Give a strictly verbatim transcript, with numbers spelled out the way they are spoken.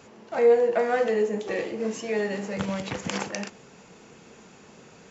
or you want to or you want to do this instead you can see whether there's like more interesting stuff